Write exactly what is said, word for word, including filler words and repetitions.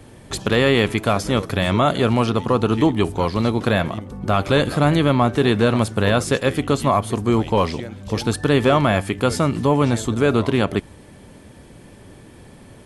Spreja je efikasniji od krema jer može da prodere dublje u kožu nego krema. Dakle, hranjive materije derma spreja se efikasno apsorbuju u kožu. Pošto je sprej veoma efikasan, dovoljne su dve do tri aplikacije.